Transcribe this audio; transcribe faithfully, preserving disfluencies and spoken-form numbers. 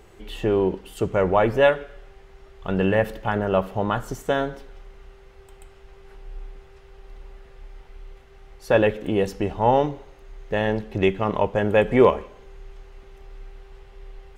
to Supervisor on the left panel of Home Assistant. Select E S B Home, then click on Open Web U I.